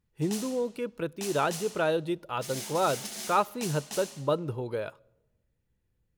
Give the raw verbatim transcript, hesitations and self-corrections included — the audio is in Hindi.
हिंदुओं के प्रति राज्य प्रायोजित आतंकवाद काफी हद तक बंद हो गया।